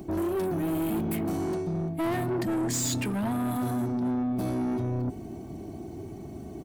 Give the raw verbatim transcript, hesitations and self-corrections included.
lyric and a strong.